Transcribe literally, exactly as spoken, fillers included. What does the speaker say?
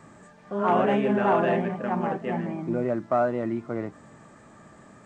ahora y en la hora de nuestra muerte. Amén. Gloria al Padre, al Hijo y al Espíritu.